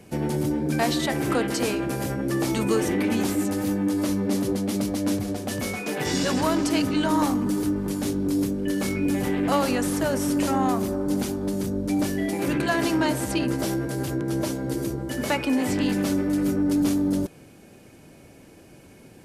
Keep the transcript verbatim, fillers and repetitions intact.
À chaque côté de vos cuisses. It won't take long. Oh, you're so strong. Reclining my seat. Back in this heat.